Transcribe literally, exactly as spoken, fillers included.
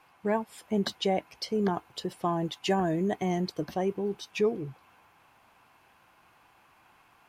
Ralph and Jack team up to find Joan and the fabled jewel.